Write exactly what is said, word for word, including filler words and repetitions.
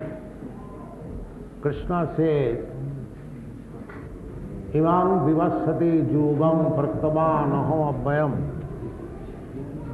Krishna says, Imam vivassati jugam praktama naho abhayam.